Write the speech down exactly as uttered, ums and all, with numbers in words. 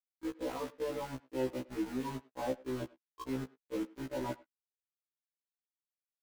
Diese Ausstellung stellt das Museum zwei für Kunst und Internet